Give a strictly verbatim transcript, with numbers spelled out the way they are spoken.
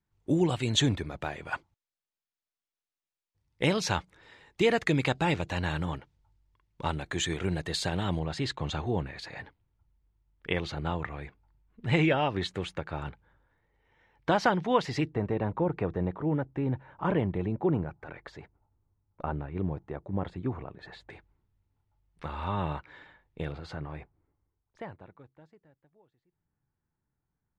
Olavin syntymäpäivä. Elsa, tiedätkö mikä päivä tänään on? Anna kysyi rynnätessään aamulla siskonsa huoneeseen. Elsa nauroi. Ei aavistustakaan. Tasan vuosi sitten teidän korkeutenne kruunattiin Arendelin kuningattareksi. Anna ilmoitti ja kumarsi juhlallisesti. Ahaa, Elsa sanoi. Sehän tarkoittaa sitä, että vuosi sitten...